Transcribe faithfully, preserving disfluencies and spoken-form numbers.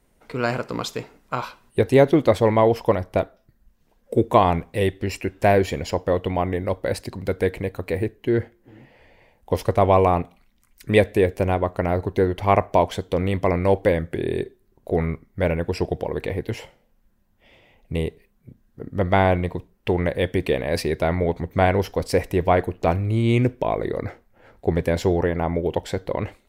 Kyllä ehdottomasti. Ah. Ja tietyllä tasolla mä uskon, että kukaan ei pysty täysin sopeutumaan niin nopeasti, kun mitä tekniikka kehittyy, mm. koska tavallaan miettii, että nämä, vaikka nämä tietyt harppaukset on niin paljon nopeampia kuin meidän niin kuin sukupolvikehitys, niin mä, mä en niin kuin tunne epigeneesiä tai muut, mutta mä en usko, että se ehtii vaikuttaa niin paljon kuin miten suuria nämä muutokset on.